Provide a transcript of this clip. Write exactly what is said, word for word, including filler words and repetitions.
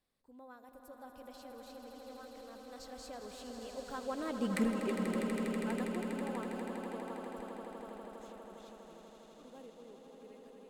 kuma wa gatatu thakenda cia ruciini nginya wa kana thinacara cia ruciini ukagwa na degree imwe ana kuma wa